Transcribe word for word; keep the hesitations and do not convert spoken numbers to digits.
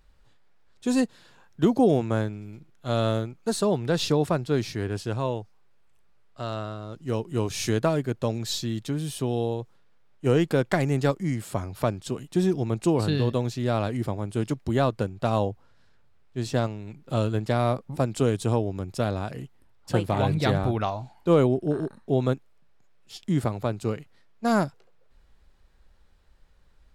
就是如果我们呃那时候我们在修犯罪学的时候，呃有有学到一个东西，就是说有一个概念叫预防犯罪，就是我们做了很多东西要来预防犯罪，就不要等到就像呃人家犯罪之后，我们再来惩罚人家，亡羊补牢。对，我我我们预防犯罪。那